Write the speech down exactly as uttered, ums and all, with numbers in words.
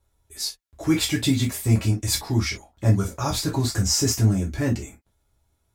Quick strategic thinking is crucial, and with obstacles consistently impending,